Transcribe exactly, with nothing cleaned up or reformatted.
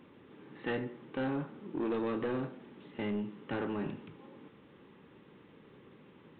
Santha, Uyyalawada and Tharman.